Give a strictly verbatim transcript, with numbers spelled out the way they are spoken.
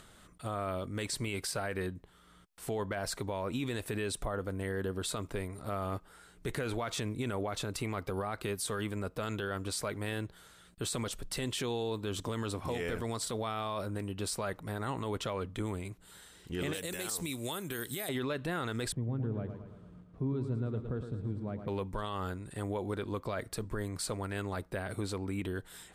uh, makes me excited for basketball, even if it is part of a narrative or something. Uh, because watching, you know, watching a team like the Rockets or even the Thunder, I'm just like, man, there's so much potential. There's glimmers of hope yeah. every once in a while. And then you're just like, man, I don't know what y'all are doing. You're and it, it makes me wonder. Yeah, you're let down. It makes me wonder, like, who is another person who's like a LeBron, and what would it look like to bring someone in like that who's a leader?